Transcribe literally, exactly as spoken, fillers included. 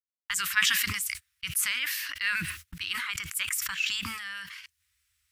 Also Falscher Fitness itself ähm, beinhaltet sechs verschiedene